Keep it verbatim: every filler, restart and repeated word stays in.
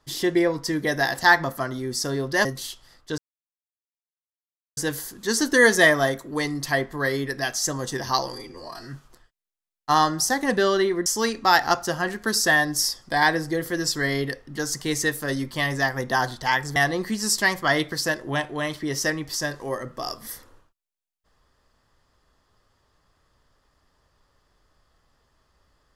you should be able to get that attack buff on you, so you'll definitely just if just if there is a like wind type raid that's similar to the Halloween one. Um, second ability, sleep by up to one hundred percent. That is good for this raid, just in case if uh, you can't exactly dodge attacks. And increases strength by eight percent when, when H P is seventy percent or above.